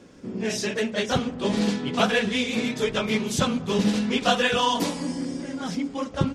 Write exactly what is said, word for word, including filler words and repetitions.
En el setenta y tanto, mi padre es listo y también un santo, mi padre lo más importante.